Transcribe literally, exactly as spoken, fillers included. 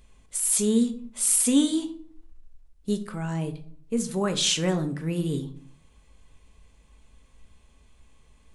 "See, see!" he cried, his voice shrill and greedy.